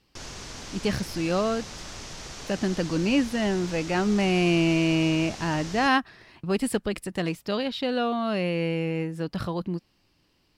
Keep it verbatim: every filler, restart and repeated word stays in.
התייחסויות, קצת אנטגוניזם וגם אה, אהדה. בואי תספרי קצת על ההיסטוריה שלו, אה, זו תחרות מוזיקה.